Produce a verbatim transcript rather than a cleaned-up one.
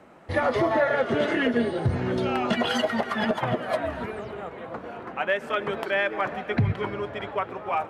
Adesso al mio tre, partite con due minuti di quattro quarti.